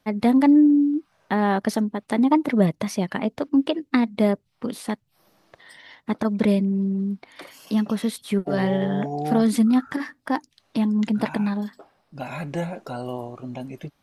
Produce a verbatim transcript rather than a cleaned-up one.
Kadang kan eh, kesempatannya kan terbatas ya Kak. Itu mungkin ada pusat atau brand yang khusus jual Oh, frozennya kah Kak? Yang mungkin nggak terkenal. nggak ada kalau rendang itu